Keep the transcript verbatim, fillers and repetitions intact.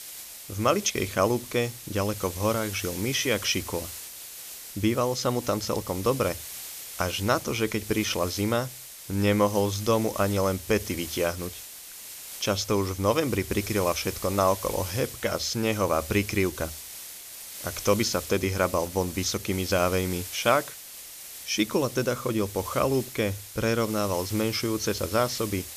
V maličkej chalúbke, ďaleko v horách, žil myšiak Šikula. Bývalo sa mu tam celkom dobre, až na to, že keď prišla zima, nemohol z domu ani len päty vytiahnuť. Často už v novembri prikryla všetko naokolo hebká snehová prikryvka. A kto by sa vtedy hrabal von vysokými závejmi, však? Šikula teda chodil po chalúbke, prerovnával zmenšujúce sa zásoby